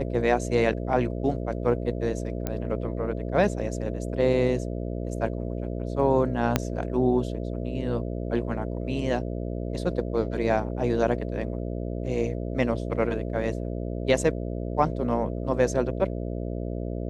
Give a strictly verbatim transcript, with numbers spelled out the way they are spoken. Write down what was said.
que veas si hay algún factor que te desencadene el otro dolor de cabeza, ya sea el estrés, estar con muchas personas, la luz, el sonido, algo con la comida. Eso te podría ayudar a que te den eh, menos dolores de cabeza. ¿Y hace cuánto no, no ves al doctor?